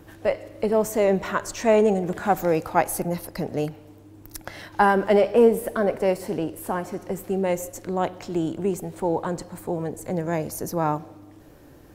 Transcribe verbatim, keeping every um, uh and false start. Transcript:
but it also impacts training and recovery quite significantly. Um, and it is anecdotally cited as the most likely reason for underperformance in a race as well.